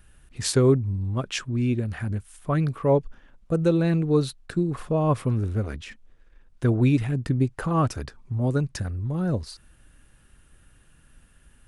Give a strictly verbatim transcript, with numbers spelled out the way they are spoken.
He sowed much wheat and had a fine crop, but the land was too far from the village. The wheat had to be carted more than ten miles.